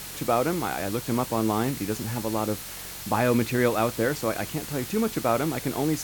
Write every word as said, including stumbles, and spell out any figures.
about him. I, I looked him up online. He doesn't have a lot of biomaterial out there, so I, I can't tell you too much about him. I can only